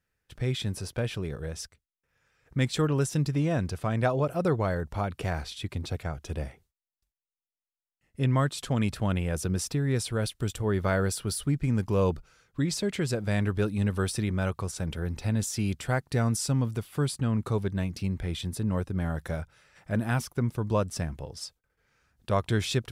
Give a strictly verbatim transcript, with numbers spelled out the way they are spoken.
patients especially at risk. Make sure to listen to the end to find out what other Wired podcasts you can check out today. In March twenty twenty, as a mysterious respiratory virus was sweeping the globe, researchers at Vanderbilt University Medical Center in Tennessee tracked down some of the first known COVID nineteen patients in North America and asked them for blood samples. Doctors shipped